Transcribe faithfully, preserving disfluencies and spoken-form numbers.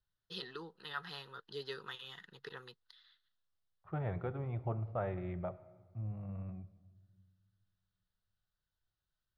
เห็นรูปในกำแพงแบบเยอะๆไหมอะในพีระมิดเคยเห็นก็จะมีคนใส่แบบอืม